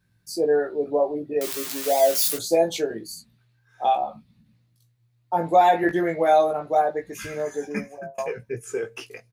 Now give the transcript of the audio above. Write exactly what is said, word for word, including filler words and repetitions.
consider with what we did with you guys for centuries. Um, I'm glad you're doing well, and I'm glad the casinos are doing well. It's okay.